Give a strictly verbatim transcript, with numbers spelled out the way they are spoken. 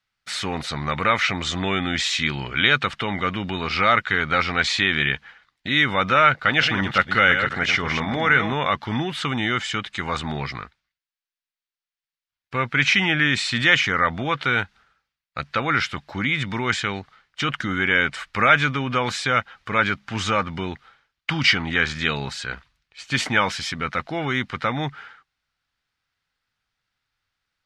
солнцем, набравшим знойную силу. Лето в том году было жаркое даже на севере, и вода, конечно, не такая, как на Черном море, но окунуться в нее все-таки возможно. По причине ли сидячей работы, от того ли, что курить бросил, тетки уверяют, в прадеда удался, прадед пузат был, тучен я сделался, стеснялся себя такого и потому